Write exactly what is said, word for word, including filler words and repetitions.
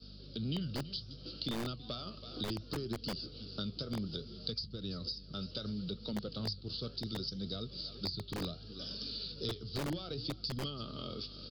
Nul doute qu'il n'a pas les prérequis en termes de, d'expérience, en termes de compétences pour sortir le Sénégal de ce trou-là. Et vouloir effectivement